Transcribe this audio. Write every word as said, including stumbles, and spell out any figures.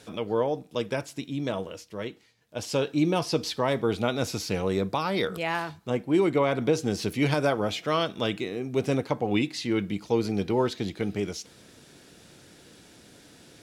in the world, like that's the email list, right? A su- email subscriber is not necessarily a buyer. Yeah. Like we would go out of business. If you had that restaurant, like within a couple of weeks, you would be closing the doors because you couldn't pay the